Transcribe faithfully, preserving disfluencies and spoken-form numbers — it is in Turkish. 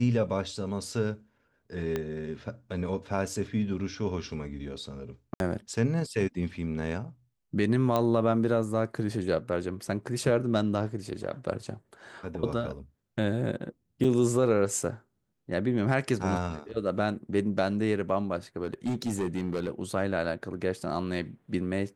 ile başlaması, e, fe- hani o felsefi duruşu hoşuma gidiyor sanırım. Evet. Senin en sevdiğin film ne ya? Benim valla ben biraz daha klişe cevap vereceğim. Sen klişe verdin, ben daha klişe cevap vereceğim. Hadi O da bakalım. eee, Yıldızlar Arası. Ya bilmiyorum, herkes bunu Ha, söylüyor da ben benim bende yeri bambaşka, böyle ilk izlediğim böyle uzayla alakalı gerçekten anlayabilmeye